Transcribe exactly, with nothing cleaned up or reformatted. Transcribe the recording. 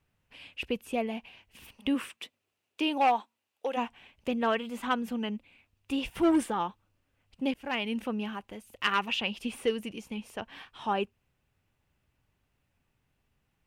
spezielle Duftdinger. Oder wenn Leute das haben, so einen Diffuser. Eine Freundin von mir hat das. Ah, wahrscheinlich die Susi, die ist nicht so heute.